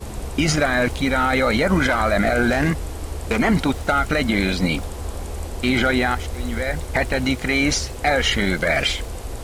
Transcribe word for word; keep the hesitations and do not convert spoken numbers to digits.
Izrael királya Jeruzsálem ellen, de nem tudták legyőzni. Ézsaiás könyve, hetedik rész, első vers.